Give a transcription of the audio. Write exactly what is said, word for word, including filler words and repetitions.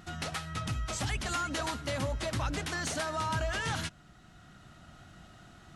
साइकलां दे उत्ते होके भगत सवार।